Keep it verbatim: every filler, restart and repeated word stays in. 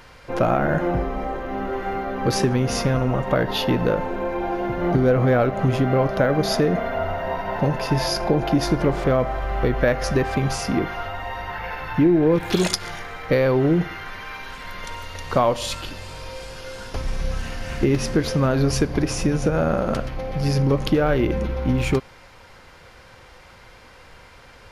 Você vencendo uma partida do Battle Royale com Gibraltar, você conquista, conquista o troféu Apex defensivo. E o outro é o Caustic. Esse personagem você precisa desbloquear ele e jogar.